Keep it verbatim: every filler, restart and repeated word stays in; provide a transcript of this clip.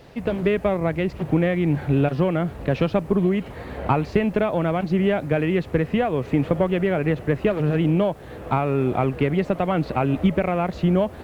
I també per aquells que coneguin la zona, que això s'ha produït al centre on abans hi havia Galeries Preciados. Fins fa poc hi havia Galeries Preciados, és a dir, no el, el que havia estat abans el hiperradar, sinó